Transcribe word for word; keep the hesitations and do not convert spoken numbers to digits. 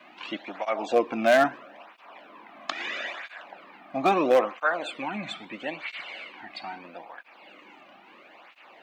Keep your Bibles open there. We'll go to the Lord in prayer this morning as we begin our time in the Word.